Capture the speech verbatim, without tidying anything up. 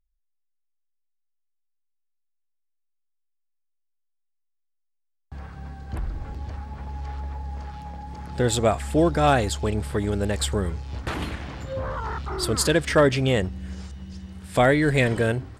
There's about four guys waiting for you in the next room. So instead of charging in, fire your handgun